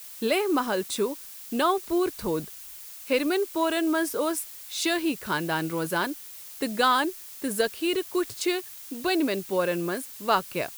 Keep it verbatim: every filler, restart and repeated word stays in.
لیہہ محل چھُ نو پور تھوٚد، ہیٚرمٮ۪ن پورَن منٛز اوس شٲہی خاندان روزان، تہٕ گان تہٕ ذخیرٕ کُٹھۍ چھِ بۄنمٮ۪ن پورَن منٛز واقعہٕ۔